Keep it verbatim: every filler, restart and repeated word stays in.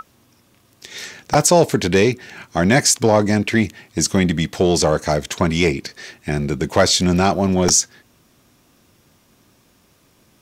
That's all for today. Our next blog entry is going to be Polls Archive twenty-eight, and the question in that one was,